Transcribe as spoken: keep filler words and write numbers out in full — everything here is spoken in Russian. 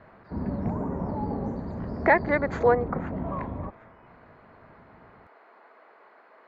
Как любит слоников.